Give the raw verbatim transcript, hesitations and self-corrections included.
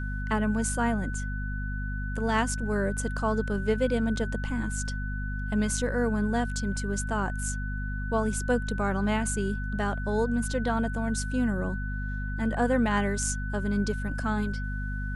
Adam was silent. The last words had called up a vivid image of the past, and Mister Irwin left him to his thoughts, while he spoke to Bartle Massey about old Mister Donnithorne's funeral and other matters of an indifferent kind.